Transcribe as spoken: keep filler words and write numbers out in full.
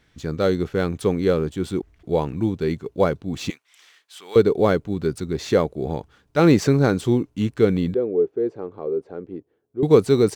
讲到一个非常重要的，就是网络的一个外部性。所谓的外部的这个效果，当你生产出一个你认为非常好的产品，如果这个